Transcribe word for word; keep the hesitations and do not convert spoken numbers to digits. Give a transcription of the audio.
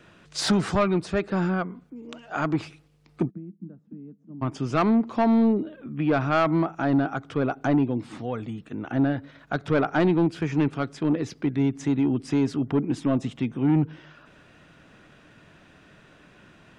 Zu folgendem Zwecke habe ich gebeten, dass wir jetzt noch mal zusammenkommen. Wir haben eine aktuelle Einigung vorliegen, eine aktuelle Einigung zwischen den Fraktionen S P D, C D U, C S U, Bündnis neunzig Die Grünen